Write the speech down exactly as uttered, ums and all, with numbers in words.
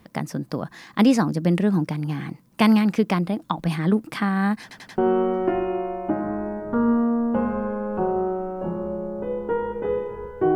การส่วนตัวอันที่สองจะเป็นเรื่องของการงานการงานคือการได้ออกไปหาลูกค้า